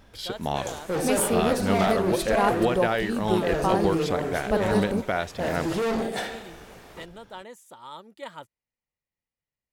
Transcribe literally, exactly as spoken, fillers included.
model. Uh, no matter what, what diet you're on, it works like that. Intermittent fasting. And I'm